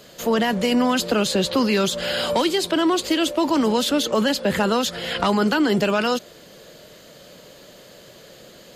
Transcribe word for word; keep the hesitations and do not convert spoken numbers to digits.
Fuera de nuestros estudios. Hoy esperamos cielos poco nubosos o despejados, aumentando intervalos